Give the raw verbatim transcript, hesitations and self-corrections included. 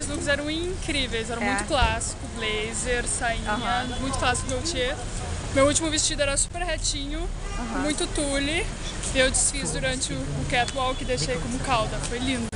Os looks eram incríveis, eram é. muito clássico, blazer, sainha, uhum. muito clássico Gaultier. Meu último vestido era super retinho, uhum. muito tule, e eu desfiz durante o catwalk e deixei como cauda, foi lindo.